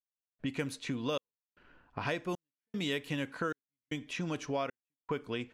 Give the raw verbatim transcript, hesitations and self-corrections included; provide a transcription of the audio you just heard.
becomes too low. A hyponatremia can occur if you drink too much water too quickly